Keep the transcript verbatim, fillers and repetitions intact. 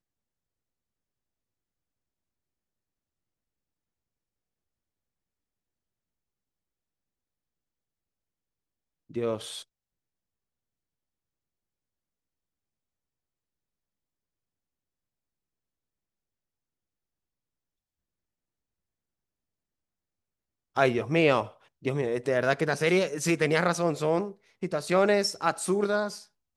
Dios. Ay, Dios mío. Dios mío, de verdad que esta serie, sí, tenías razón, son situaciones absurdas.